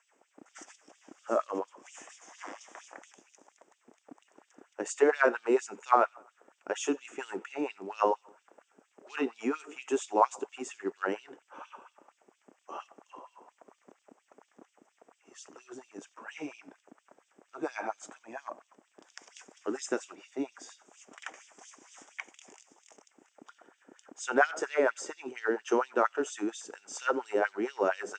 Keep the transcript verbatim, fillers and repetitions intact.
Uh-oh. I stared at the maze and thought, I should be feeling pain. Well, wouldn't you if you just lost a piece of your brain? Uh-oh. He's losing his brain. Look at how it's coming out. Or at least that's what he thinks. So now today I'm sitting here enjoying Doctor Seuss, and suddenly I realize that